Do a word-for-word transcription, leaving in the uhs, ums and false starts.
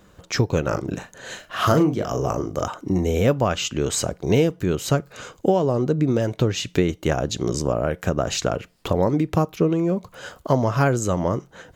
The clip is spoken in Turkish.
çok önemli. Hangi alanda neye başlıyorsak, ne yapıyorsak o alanda bir mentorship'e ihtiyacımız var arkadaşlar. Tamam, bir patronun yok ama her zaman